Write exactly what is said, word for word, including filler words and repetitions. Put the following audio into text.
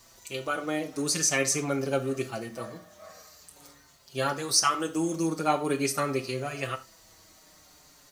एक बार मैं दूसरी साइड से मंदिर का व्यू दिखा देता हूँ। यहाँ देखो सामने दूर दूर तक आपको रेगिस्तान दिखेगा। यहाँ